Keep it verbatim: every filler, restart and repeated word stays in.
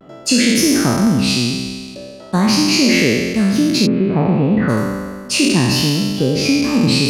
就是最好的美食。跋山涉水到优质食材的源头，去找寻原生态的食